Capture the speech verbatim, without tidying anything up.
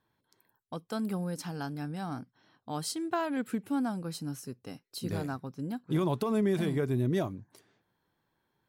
어떤 경우에 잘 나냐면 어, 신발을 불편한 걸 신었을 때 쥐가 네. 나거든요. 이건 어떤 의미에서 네. 얘기가 되냐면